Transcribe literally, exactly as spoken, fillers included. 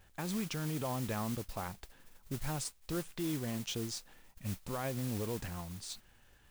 As we journeyed on down the Platte, we passed thrifty ranches and thriving little towns.